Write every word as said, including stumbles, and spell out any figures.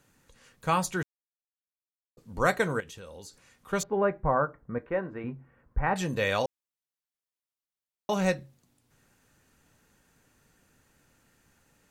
Coster, Breckenridge Hills, Crystal Lake Park, McKenzie, Pagendale, all had